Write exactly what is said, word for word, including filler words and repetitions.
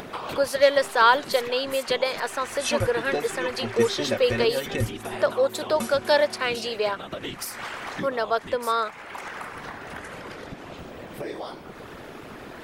गुज़िरियल साल चेन्नई में जॾहिं असां सिज ग्रहण ॾिसण जी कोशिश पई कई त ओचितो ककर छांइजी विया। हुन वक़्तु मां